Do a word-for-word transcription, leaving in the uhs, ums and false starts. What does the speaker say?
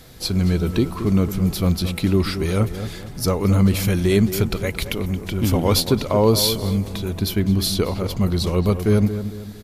Zentimeter dick, hundertfünfundzwanzig Kilo schwer, sah unheimlich verlähmt, verdreckt und äh, verrostet aus und äh, deswegen musste auch erstmal gesäubert werden.